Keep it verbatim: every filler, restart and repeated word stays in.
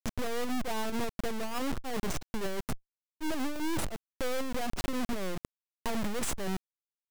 blowing down over the long harvest fields, and the winds of cold western home, and whistling